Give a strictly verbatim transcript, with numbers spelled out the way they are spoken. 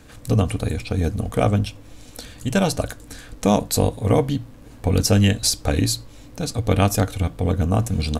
Dodam tutaj jeszcze jedną krawędź. I teraz tak, to co robi polecenie space, to jest operacja, która polega na tym, że na